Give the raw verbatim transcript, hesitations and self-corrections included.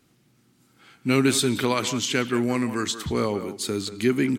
Notice in Colossians chapter one and verse twelve, it says, giving